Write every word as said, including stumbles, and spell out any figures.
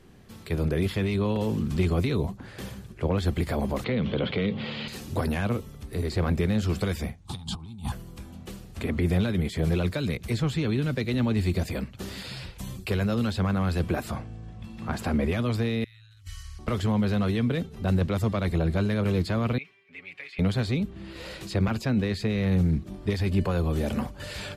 que donde dije digo, digo Diego. Luego les explicamos por qué, pero es que Guañar eh, se mantiene en sus trece, en su línea, que piden la dimisión del alcalde. Eso sí, ha habido una pequeña modificación, que le han dado una semana más de plazo. Hasta mediados del próximo mes de noviembre dan de plazo para que el alcalde Gabriel Echavarri dimita. Y si no es así, se marchan de ese, de ese equipo de gobierno.